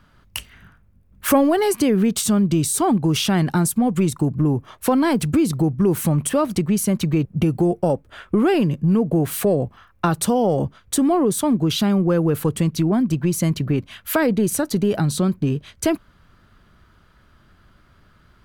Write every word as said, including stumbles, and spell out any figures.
From Wednesday reach Sunday, sun go shine and small breeze go blow. For night, breeze go blow from twelve degrees centigrade, they go up. Rain no go fall at all. Tomorrow, sun go shine well well for twenty-one degrees centigrade. Friday, Saturday and Sunday, temp